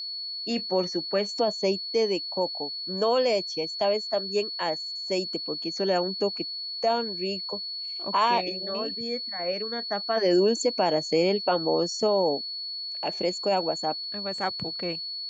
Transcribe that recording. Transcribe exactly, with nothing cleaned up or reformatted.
Y por supuesto aceite de coco, no leche, esta vez también aceite, porque eso le da un toque tan rico. Ok. Ah, y no olvide traer una tapa de dulce para hacer el famoso ah, fresco de aguasap. En WhatsApp, ok.